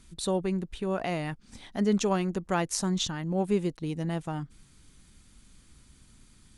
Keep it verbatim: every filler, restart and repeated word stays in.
absorbing the pure air and enjoying the bright sunshine more vividly than ever.